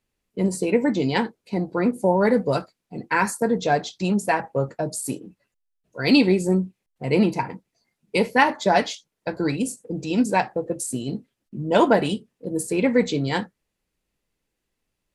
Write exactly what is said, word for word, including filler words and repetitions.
in the state of Virginia can bring forward a book and ask that a judge deems that book obscene for any reason at any time. If that judge agrees and deems that book obscene, nobody in the state of Virginia